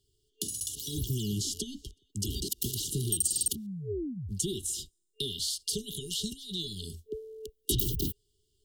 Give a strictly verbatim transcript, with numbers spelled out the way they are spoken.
Elke stap de beste hits. Dit is Truckers Radio.